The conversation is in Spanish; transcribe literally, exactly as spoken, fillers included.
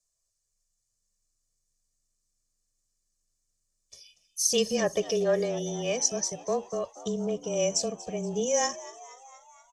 Sí, fíjate que yo leí eso hace poco y me quedé sorprendida